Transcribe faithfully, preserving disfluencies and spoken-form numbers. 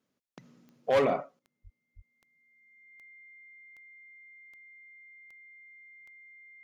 Hola.